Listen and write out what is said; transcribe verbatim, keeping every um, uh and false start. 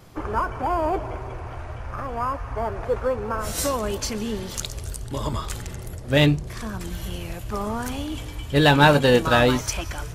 Not dead. I asked them to bring my boy to me. Mama. Ven. Come here, boy. Es la madre de Travis.